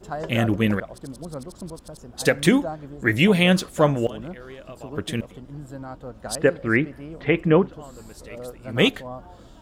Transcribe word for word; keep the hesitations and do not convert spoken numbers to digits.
and win rate. Step two, review hands from one area of opportunity. Step three, take notes on the mistakes that you make.